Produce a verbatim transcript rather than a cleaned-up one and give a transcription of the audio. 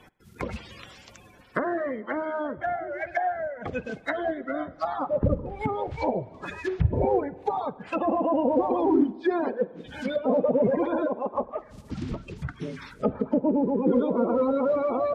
Hey, man! Hey, man! Ah. Oh, oh. Holy fuck! Holy shit!